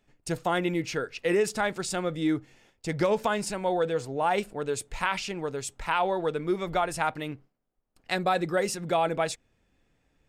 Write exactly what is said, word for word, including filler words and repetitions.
to find a new church. It is time for some of you to go find somewhere where there's life, where there's passion, where there's power, where the move of God is happening. And by the grace of God and by